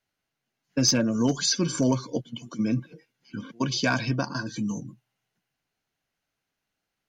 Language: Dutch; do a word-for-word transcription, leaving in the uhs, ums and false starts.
Zij zijn een logisch vervolg op de documenten die we vorig jaar hebben aangenomen.